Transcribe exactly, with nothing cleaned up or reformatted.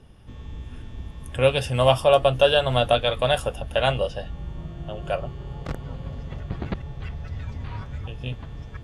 Creo que si no bajo la pantalla no me ataca el conejo, está esperándose. Es un cabrón. Sí, sí.